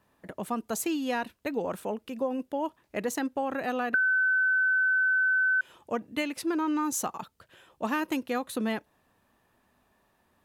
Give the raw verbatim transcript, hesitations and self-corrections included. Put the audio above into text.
Och fantasier, det går folk igång på. Är det sen porr eller är det... Och det är liksom en annan sak. Och här tänker jag också med